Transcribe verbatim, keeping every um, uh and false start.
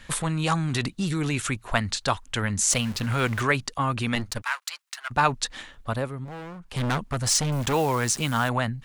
when young did eagerly frequent doctor and saint, and heard great argument about it and about, but evermore came out by the same door as in I went.